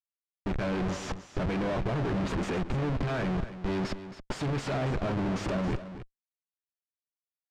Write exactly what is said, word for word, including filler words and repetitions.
because somebody know our barber used to say, killing time is suicide unrestored.